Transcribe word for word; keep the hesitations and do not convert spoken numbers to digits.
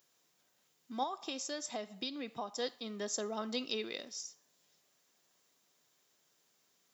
More cases have been reported in the surrounding areas.